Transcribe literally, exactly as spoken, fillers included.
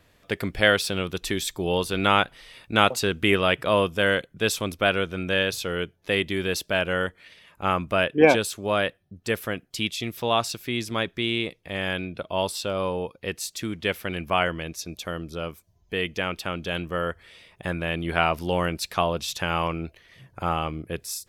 the comparison of the two schools, and not not to be like, oh, they're this one's better than this, or they do this better, um, but yeah. just what different teaching philosophies might be, and also it's two different environments in terms of big downtown Denver, and then you have Lawrence College Town. Um, it's